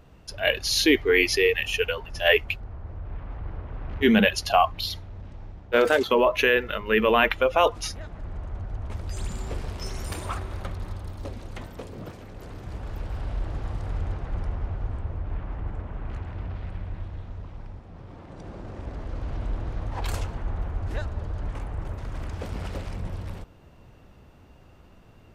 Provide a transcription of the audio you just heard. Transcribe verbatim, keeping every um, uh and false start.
So it's super easy and it should only take two minutes tops. So thanks for watching and leave a like if it helped.